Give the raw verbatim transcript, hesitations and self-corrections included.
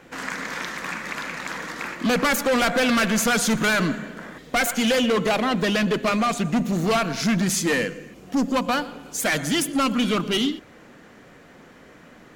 Mais parce qu'on l'appelle magistrat suprême, parce qu'il est le garant de l'indépendance du pouvoir judiciaire. Pourquoi pas? Ça existe dans plusieurs pays.